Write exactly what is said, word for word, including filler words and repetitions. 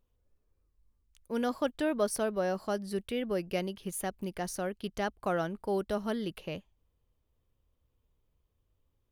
ঊনসত্তৰ বছৰ বয়সত জ্যোতিৰ্বৈজ্ঞানিক হিচাব নিকাচৰ কিতাপ কৰণ কৌতহল লিখে